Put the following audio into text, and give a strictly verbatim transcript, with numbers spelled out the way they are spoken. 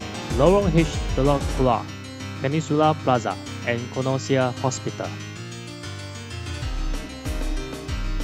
Lorong H Telok Kurau, Peninsula Plaza, and Konosia Hospital.